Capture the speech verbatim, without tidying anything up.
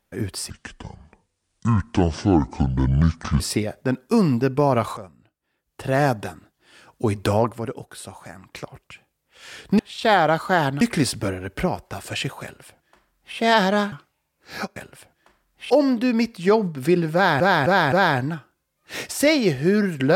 utsikten. Utanför kunde Nick se den underbara sjön, träden och idag var det också stjärnklart. Kära stjärna, Nicholas började prata för sig själv. Kära själv, om du mitt jobb vill värna, värna, säg hur